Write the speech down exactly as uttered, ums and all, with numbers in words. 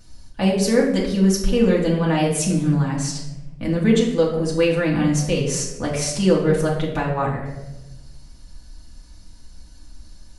I observed that he was paler than when I had seen him last, and the rigid look was wavering on his face, like steel reflected by water.